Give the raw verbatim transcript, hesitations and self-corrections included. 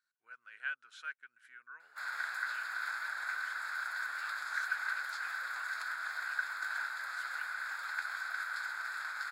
When they had the second funeral,